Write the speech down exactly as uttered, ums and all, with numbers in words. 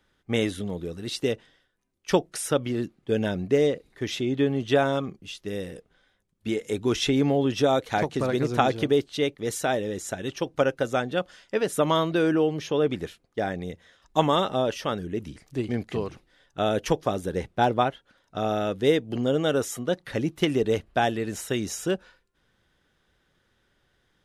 mezun oluyorlar. İşte çok kısa bir dönemde köşeyi döneceğim, işte bir ego şeyim olacak, herkes beni takip edecek vesaire vesaire, çok para kazanacağım. Evet, zamanında öyle olmuş olabilir yani, ama şu an öyle değil. Değil, mümkün doğru. Değil. Çok fazla rehber var ve bunların arasında kaliteli rehberlerin sayısı